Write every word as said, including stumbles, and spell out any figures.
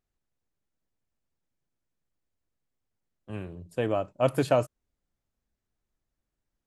हम्म, सही बात, अर्थशास्त्र।